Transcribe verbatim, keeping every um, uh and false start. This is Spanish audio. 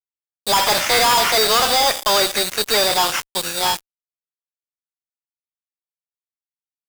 La tercera es el borde o el principio de la oscuridad.